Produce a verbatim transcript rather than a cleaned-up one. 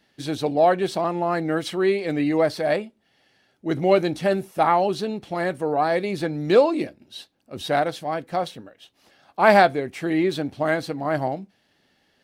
is the largest online nursery in the U S A, with more than ten thousand plant varieties and millions of satisfied customers. I have their trees and plants at my home.